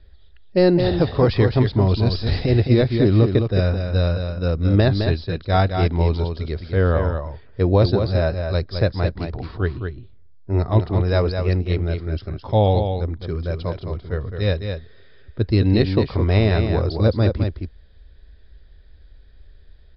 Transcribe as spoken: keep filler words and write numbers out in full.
And, and of course, here comes Moses. And if you actually look at the, the, the message that God gave Moses to give Pharaoh, it wasn't that, like, set my people free. And ultimately, that was the end game that he was going to call them to, and that's ultimately what Pharaoh did. But the initial command was, let my people